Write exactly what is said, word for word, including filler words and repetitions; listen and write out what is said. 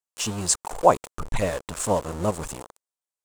she is quite prepared to fall in love with you.